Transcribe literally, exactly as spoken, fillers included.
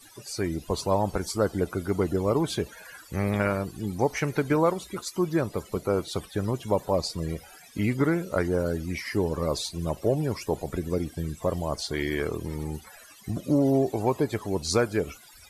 По словам председателя ка гэ бэ Беларуси, в общем-то, белорусских студентов пытаются втянуть в опасные игры. А я еще раз напомню, что по предварительной информации у вот этих вот задержек